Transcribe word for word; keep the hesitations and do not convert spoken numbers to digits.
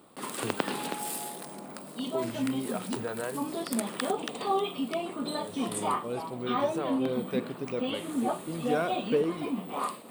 Produit artisanal. On laisse tomber ça, on est à côté de la plaque. India Pale